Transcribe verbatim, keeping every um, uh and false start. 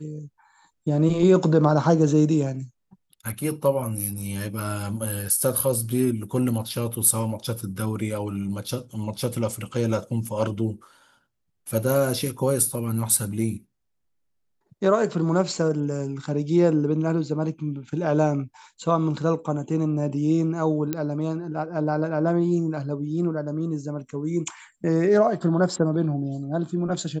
يعني ايه يقدم على حاجة زي دي يعني؟ اكيد طبعا، يعني هيبقى استاد خاص بيه لكل ماتشاته، سواء ماتشات الدوري او الماتشات الماتشات الافريقيه اللي هتكون في ارضه. فده شيء كويس طبعا يحسب ليه. ايه رأيك في المنافسة ال- الخارجية اللي بين الاهلي والزمالك في الاعلام، سواء من خلال القناتين الناديين او الاعلاميين الإع- الإع- الاعلاميين الاهلاويين والاعلاميين الزملكاويين؟ ايه رأيك في المنافسة ما بينهم؟ يعني هل في منافسة